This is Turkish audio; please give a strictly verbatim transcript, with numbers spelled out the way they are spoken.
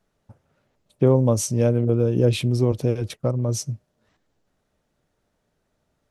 Şey olmasın yani, böyle yaşımızı ortaya çıkarmasın.